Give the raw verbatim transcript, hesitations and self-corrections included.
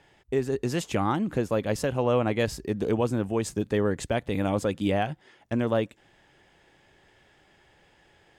is is this John? Because like I said hello, and I guess it, it wasn't a voice that they were expecting, and I was like, yeah, and they're like,